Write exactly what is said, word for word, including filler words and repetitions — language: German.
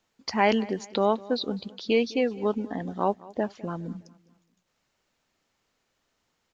Teile des Dorfes und die Kirche wurden ein Raub der Flammen.